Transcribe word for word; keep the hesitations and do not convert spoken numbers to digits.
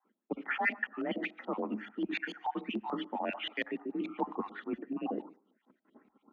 The track Next Tone features Ozzy Osbourne sharing lead vocals with Neil.